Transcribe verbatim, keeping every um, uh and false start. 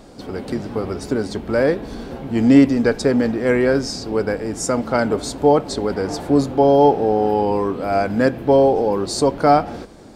For the kids, for the students to play. You need entertainment areas, whether it's some kind of sport, whether it's football or uh, netball or soccer.